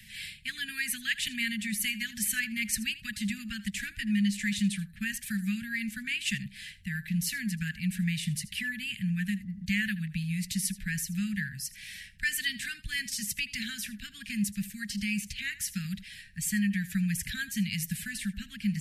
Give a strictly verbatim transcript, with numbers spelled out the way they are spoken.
Illinois' election managers say they'll decide next week what to do about the Trump administration's request for voter information. There are concerns about information security and whether data would be used to suppress voters. President Trump plans to speak to House Republicans before today's tax vote. A senator from Wisconsin is the first Republican to